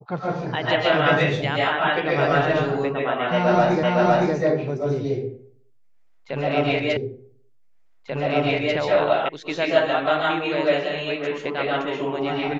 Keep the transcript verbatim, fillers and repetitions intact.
अच्छा वहां पे जहाँ पाँच रुपए कमाते थे दो रुपए कमाने लगे। चलो ये भी अच्छा, चलो ये भी अच्छा हुआ। उसके साथ लंबा काम भी होगा, ऐसा नहीं वही छोटे काम छोटू मुझे भी